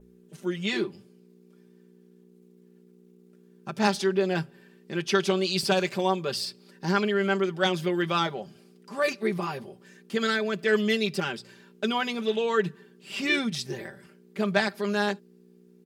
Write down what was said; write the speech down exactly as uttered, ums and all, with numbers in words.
for you. I pastored in a, in a church on the east side of Columbus. How many remember the Brownsville revival? Great revival. Kim and I went there many times. Anointing of the Lord, huge there. Come back from that.